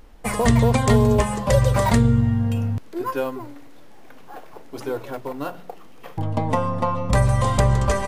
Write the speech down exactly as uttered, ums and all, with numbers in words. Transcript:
And, um, was there a cap on that?